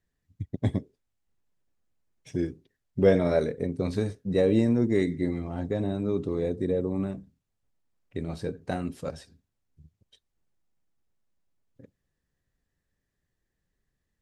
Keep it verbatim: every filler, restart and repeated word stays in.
Sí. Bueno, dale. Entonces, ya viendo que, que me vas ganando, te voy a tirar una que no sea tan fácil.